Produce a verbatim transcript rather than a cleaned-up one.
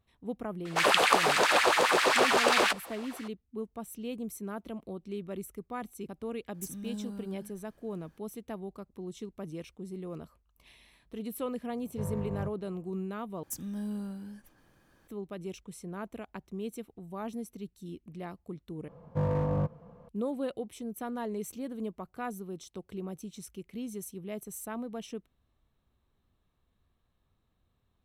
в управлении системой. Член Палаты представителей был последним сенатором от лейбористской партии, который обеспечил принятие закона после того, как получил поддержку зеленых. Традиционный хранитель земли народа Нгун Навал поддержку сенатора, отметив важность реки для культуры. Новое общенациональное исследование показывает, что климатический кризис является самой большой